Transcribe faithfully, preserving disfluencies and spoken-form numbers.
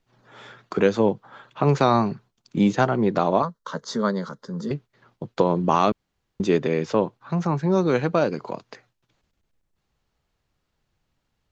그래서 항상 이 사람이 나와 가치관이 같은지 어떤 마음인지에 대해서 항상 생각을 해봐야 될 것 같아.